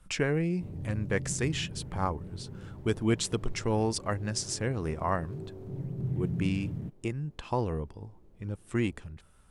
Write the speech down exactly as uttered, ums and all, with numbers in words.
arbitrary and vexatious powers with which the patrols are necessarily armed would be intolerable in a free country.